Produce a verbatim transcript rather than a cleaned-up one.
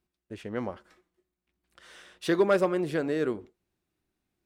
Deixei minha marca. Chegou mais ou menos em janeiro,